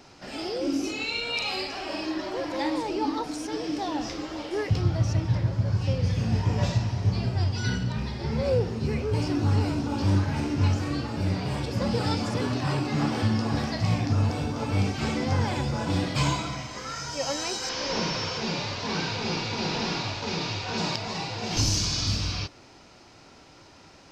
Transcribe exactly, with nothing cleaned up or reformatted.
You're off center. You're in the center of the face. No, you're in the center. Just like you're off center. You're on my screen.